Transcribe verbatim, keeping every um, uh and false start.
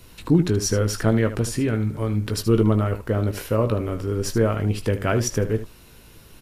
gut ist. Ja, es kann ja passieren und das würde man auch gerne fördern. Also das wäre eigentlich der Geist der Wett